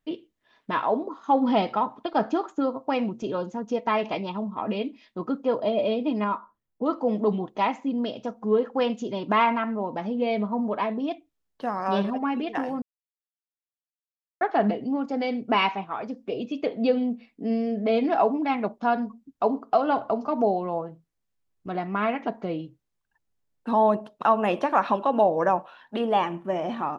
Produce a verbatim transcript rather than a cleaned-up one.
ý. Mà ổng không hề có, tức là trước xưa có quen một chị rồi sau chia tay, cả nhà không hỏi đến rồi cứ kêu ế ế này nọ, cuối cùng đùng một cái xin mẹ cho cưới, quen chị này ba năm rồi, bà thấy ghê mà không một ai biết, Trời ơi, nhà ghê không ai biết vậy. luôn, rất là đỉnh luôn. Cho nên bà phải hỏi cho kỹ chứ tự dưng ừm, đến với ổng đang độc thân, ổng ổng là- ổng có bồ rồi mà làm mai rất là kỳ. Thôi, ông này chắc là không có bồ đâu. Đi làm về họ